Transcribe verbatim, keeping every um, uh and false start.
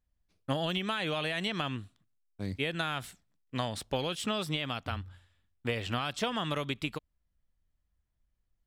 No oni majú, ale ja nemám. Hej. Jedna no, spoločnosť nemá tam. Vieš, no a čo mám robiť, ty